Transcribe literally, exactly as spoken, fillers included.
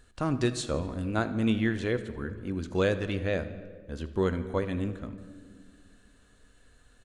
Tom did so, and not many years afterward, he was glad that he had, as it brought him quite an income.